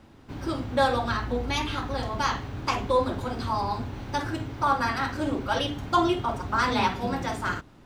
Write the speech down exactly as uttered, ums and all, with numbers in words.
คือเดินลงมาปุ๊บแม่ทักเลยว่าแบบแต่งตัวเหมือนคนท้องแต่คือตอนนั้นอะคือหนูก็รีบต้องรีบออกจากบ้านแล้วเพราะมันจะสาย